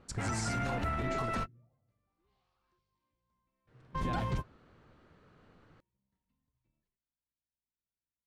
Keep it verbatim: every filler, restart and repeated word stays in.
It's because this is not